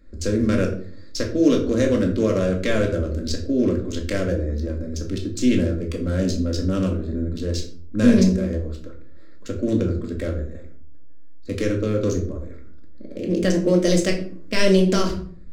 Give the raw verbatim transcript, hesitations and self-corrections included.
Sä ymmärrät, sä kuulet, kun hevonen tuodaan jo käytävältä, niin sä kuulet, kun se kävelee sieltä, niin sä pystyt siinä jo tekemään ensimmäisen analyysin, ennen kuin sä edes näet mm. sitä hevosta. Kun sä kuuntelet, kun se kävelee. Se kertoo jo tosi paljon. Mitä sä kuuntelet sitä käynnin tahtia?